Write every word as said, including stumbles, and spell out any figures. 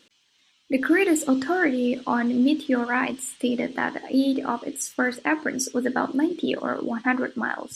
The greatest authority on meteorites stated that the age of its first appearance was about ninety or one hundred miles.